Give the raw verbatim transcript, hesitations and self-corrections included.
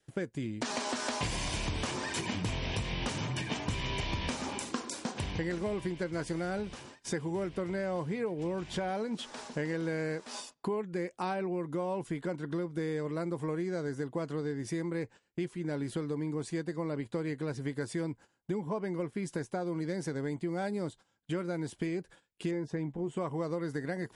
Confetti. En el golf internacional se jugó el torneo Hero World Challenge en el eh, court de Isleworth Golf y Country Club de Orlando, Florida, desde el cuatro de diciembre y finalizó el domingo siete con la victoria y clasificación de un joven golfista estadounidense de veintiún años, Jordan Spieth, quien se impuso a jugadores de gran experiencia